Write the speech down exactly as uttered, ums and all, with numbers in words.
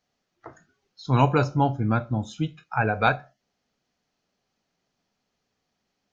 Son emplacement fait maintenant suite à l'abbaye.